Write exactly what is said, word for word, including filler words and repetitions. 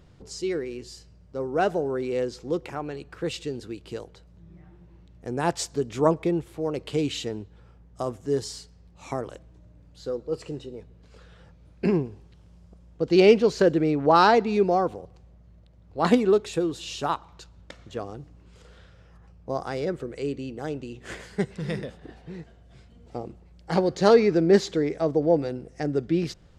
series, the revelry is, look how many Christians we killed. Yeah. And that's the drunken fornication of this harlot. So let's continue. But the angel said to me, why do you marvel? Why do you look so shocked, John? Well, I am from A D ninety. um, I will tell you the mystery of the woman and the beast